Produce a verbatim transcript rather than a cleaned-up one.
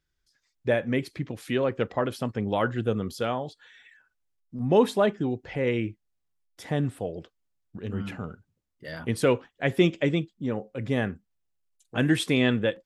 that makes people feel like they're part of something larger than themselves, most likely will pay tenfold in mm. return. Yeah. And so I think, I think, you know, again, understand that